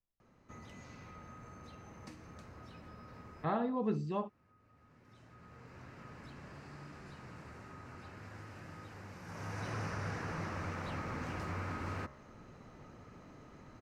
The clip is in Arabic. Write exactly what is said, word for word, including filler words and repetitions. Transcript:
ايوه بالظبط.